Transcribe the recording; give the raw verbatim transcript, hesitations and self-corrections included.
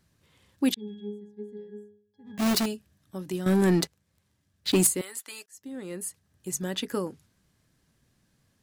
which introduces visitors to the beauty of the island. She says the experience is magical.